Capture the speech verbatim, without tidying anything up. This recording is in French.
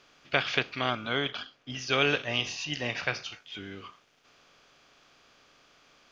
Parfaitement neutre isole ainsi l'infrastructure.